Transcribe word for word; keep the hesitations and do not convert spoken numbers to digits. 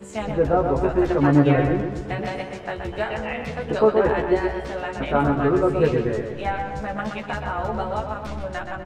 Sudah posisi komunikasi dan kita juga kita juga udah ada istilahnya yang memang kita tahu bahwa menggunakan